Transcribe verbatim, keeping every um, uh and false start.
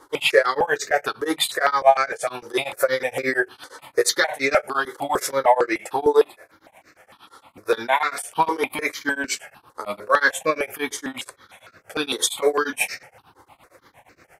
shower. It's got the big skylight. It's on the vent fan in here. It's got the upgrade porcelain R V toilet. The nice plumbing fixtures, uh, the brass plumbing fixtures, plenty of storage.